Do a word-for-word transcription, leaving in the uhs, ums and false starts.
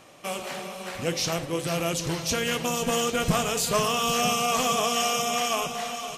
یک شب گذر از کوچه ما باده پرستان